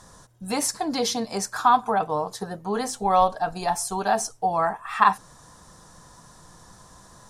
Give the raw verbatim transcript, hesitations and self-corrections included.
This condition is comparable to the Buddhist world of the Asuras or half.